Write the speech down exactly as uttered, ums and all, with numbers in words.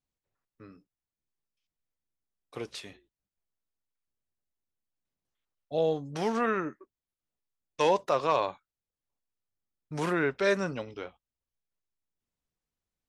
음, 그렇지. 어, 물을 넣었다가 물을 빼는 용도야.